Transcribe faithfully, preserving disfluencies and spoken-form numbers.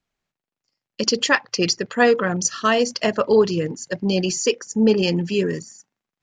It attracted the program's highest ever audience of nearly six million viewers.